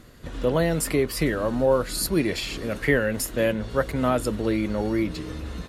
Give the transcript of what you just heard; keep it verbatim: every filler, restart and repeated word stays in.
The landscapes here are more Swedish in appearance than recognizably Norwegian.